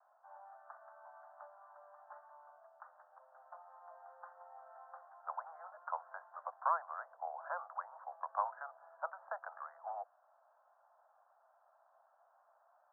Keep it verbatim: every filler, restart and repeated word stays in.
The wing unit consists of a primary or hand wing for propulsion and a secondary or